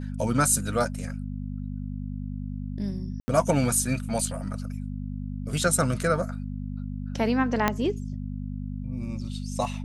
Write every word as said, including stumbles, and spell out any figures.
هو بيمثل دلوقتي يعني مم. من اقوى الممثلين في مصر عامه يعني، مفيش اسهل من كده بقى. كريم عبد العزيز. مم، صح.